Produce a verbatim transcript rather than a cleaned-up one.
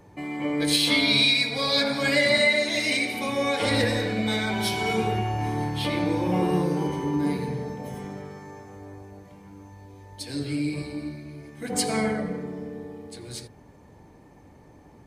But she would wait for him, and true she would remain till he returned to his